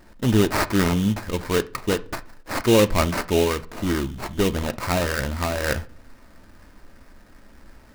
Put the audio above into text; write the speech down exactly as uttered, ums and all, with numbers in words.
into its screen, over it clicked score upon score of cubes, building it higher and higher.